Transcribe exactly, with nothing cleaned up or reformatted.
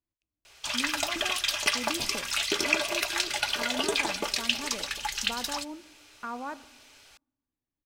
ᱢᱤᱫᱦᱚᱲᱟᱜ ᱦᱩᱫᱤᱥ ᱫᱚ ᱦᱚᱭᱛᱳ ᱠᱤ ᱟᱭᱢᱟᱜᱟᱱ ᱥᱟᱸᱜᱷᱟᱨ ᱨᱮ ᱵᱟᱫᱟᱣᱩᱱ ᱟᱣᱟᱫ